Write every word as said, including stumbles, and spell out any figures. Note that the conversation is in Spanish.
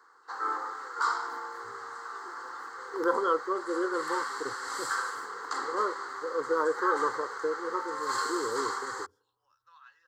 Cuidado de alcohol que viene el monstruo. No, o sea, eso, los actores no tienen frío ahí, entonces.